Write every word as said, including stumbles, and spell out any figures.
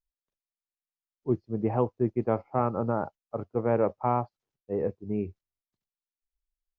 Wyt ti'n mynd i helpu gyda'r rhan yna ar gyfer y Pasg neu ydyn ni?